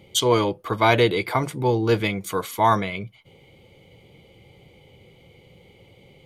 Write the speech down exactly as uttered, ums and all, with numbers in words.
soil provided a comfortable living for farming.